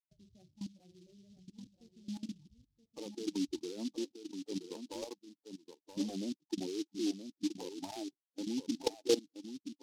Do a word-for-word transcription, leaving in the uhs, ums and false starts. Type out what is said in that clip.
para ser muito grande, para ser muito grande, um momento como esse, um momento normal, é muito importante, é muito importante.